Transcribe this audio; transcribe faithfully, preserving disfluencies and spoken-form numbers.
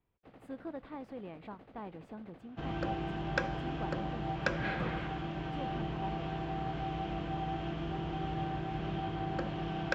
此刻的太岁脸上带着镶着金块的眼睛，尽管用正眼睛看就看他把脸。